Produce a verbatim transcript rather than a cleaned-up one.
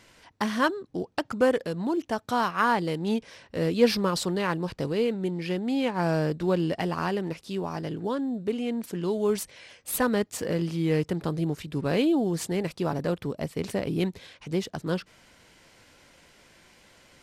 أهم وأكبر ملتقى عالمي يجمع صناع المحتوى من جميع دول العالم. نحكيه على ال one billion followers summit اللي يتم تنظيمه في دبي، وسنة نحكيه على دورته الثالثة أيام إحدى عشر اثناشر